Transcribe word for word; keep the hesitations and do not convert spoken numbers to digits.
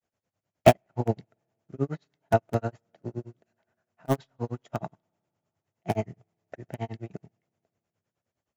At home, Ruth helps do the household chores and prepares meals.